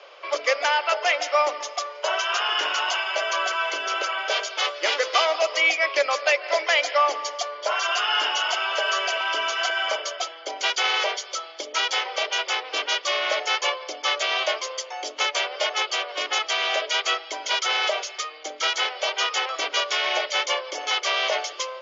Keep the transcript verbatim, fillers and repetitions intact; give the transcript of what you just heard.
Porque nada tengo. Y aunque todos digan que no te convengo,